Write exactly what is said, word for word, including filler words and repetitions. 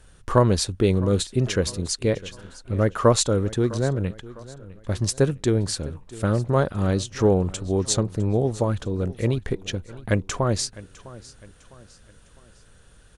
promise of being a most interesting sketch, and I crossed over to examine it, but instead of doing so, found my eyes drawn towards something more vital than any picture, and twice